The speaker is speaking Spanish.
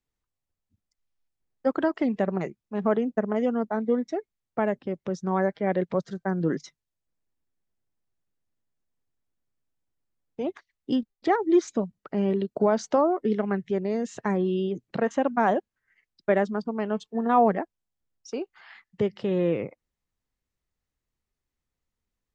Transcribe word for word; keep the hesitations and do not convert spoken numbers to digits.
Yo creo que intermedio, mejor intermedio, no tan dulce, para que pues no vaya a quedar el postre tan dulce, ¿sí? Y ya, listo, eh, licúas todo y lo mantienes ahí reservado, esperas más o menos una hora, ¿sí? De que